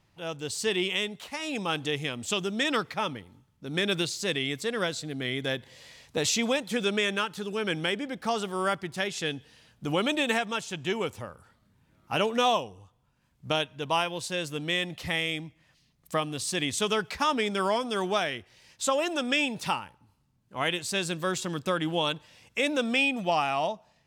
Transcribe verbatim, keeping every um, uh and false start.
of the city and came unto him. So the men are coming, the men of the city. It's interesting to me that, that she went to the men, not to the women. Maybe because of her reputation, the women didn't have much to do with her. I don't know. But the Bible says the men came from the city. So they're coming, they're on their way. So in the meantime, all right, it says in verse number thirty-one, in the meanwhile,